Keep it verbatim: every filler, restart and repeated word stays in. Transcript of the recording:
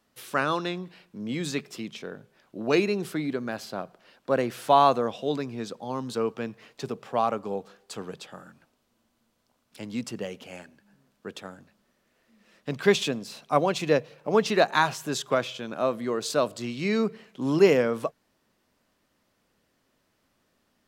frowning music teacher waiting for you to mess up, but a father holding his arms open to the prodigal to return. And you today can return. And Christians, I want you to, I want you to ask this question of yourself. Do you live